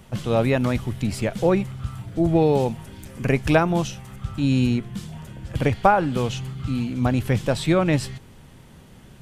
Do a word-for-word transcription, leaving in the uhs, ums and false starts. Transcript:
todavía no hay justicia. Hoy hubo reclamos y respaldos y manifestaciones